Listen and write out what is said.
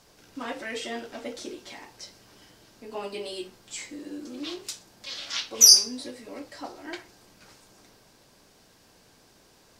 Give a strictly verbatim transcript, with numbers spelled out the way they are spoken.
my version of a kitty cat. You're going to need two balloons of your color.